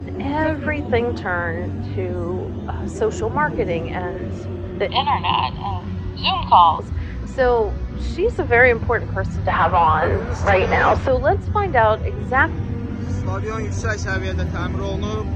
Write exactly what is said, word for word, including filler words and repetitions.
everything turned to uh, social marketing and the internet and Zoom calls. So she's a very important person to have on right now. So let's find out exactly. Stadion yüksək səviyyədə təmir olunub.